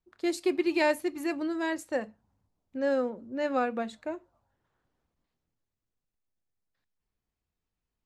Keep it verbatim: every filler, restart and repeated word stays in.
Keşke biri gelse bize bunu verse. Ne ne var başka?